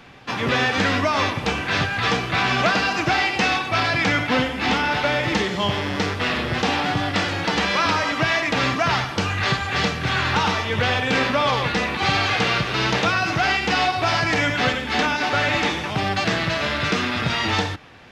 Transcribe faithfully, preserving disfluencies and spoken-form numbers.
You ready to roll? Well, there ain't nobody to bring my baby home. Are you ready to rock? Are you ready to roll? Well, there ain't nobody to bring my baby home.